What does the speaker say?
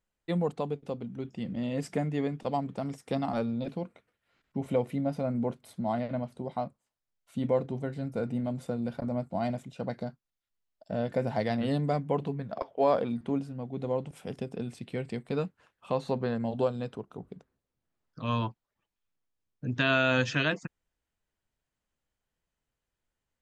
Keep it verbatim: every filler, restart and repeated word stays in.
هي مرتبطة بالبلو تيم. يعني سكان دي بنت طبعا بتعمل سكان على النتورك، شوف لو في مثلا بورتس معينة مفتوحة، في برضه فيرجنز قديمة مثلا لخدمات معينة في الشبكة. آه كذا حاجة يعني. ايه بقى برضه من أقوى التولز الموجودة برضه في حتة السكيورتي وكده، خاصة بموضوع النتورك وكده. اه، انت شغال في